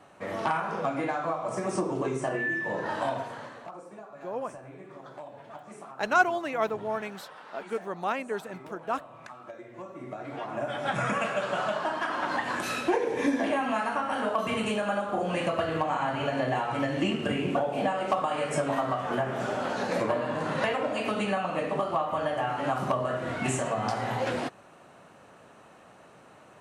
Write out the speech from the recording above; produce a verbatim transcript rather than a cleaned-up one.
Ah, ang ginagawa ko, sinusubo ko yung sarili ko. Oh. Tapos pinabayaan ko yung sarili ko. Oh. And not only are the warnings uh, good reminders and productive. Kaya nga, nakakaloka, binigay naman ng Poong May Kapal yung mga ari ng lalaki ng libre, ba't kailangan ipabayad sa mga bakla? Pero kung ito din naman ganito, kagwapo ang lalaki, nakababad sa mga